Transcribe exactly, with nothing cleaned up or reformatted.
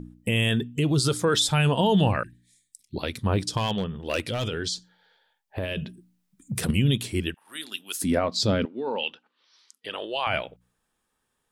And it was the first time Omar, like Mike Tomlin, like others, had communicated really with the outside world in a while.